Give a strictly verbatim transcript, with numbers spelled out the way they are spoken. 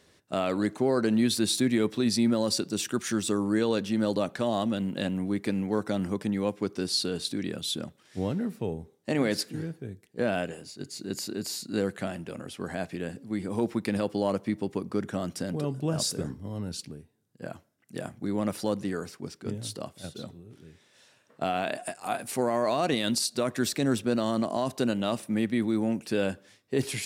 uh, record and use this studio, please email us at the scriptures are real at gmail dot com, and, and we can work on hooking you up with this uh, studio. So wonderful. Anyway, That's it's terrific. Yeah, it is. It's it's it's they're kind donors. We're happy to. We hope we can help a lot of people put good content. Well, bless out there. them, honestly. Yeah, yeah. We want to flood the earth with good yeah, stuff. Absolutely. So. Uh, I, for our audience, Doctor Skinner's been on often enough. Maybe we won't uh, introduce